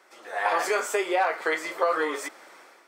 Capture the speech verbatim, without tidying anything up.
I was gonna say, yeah, Crazy Frog. Crazy.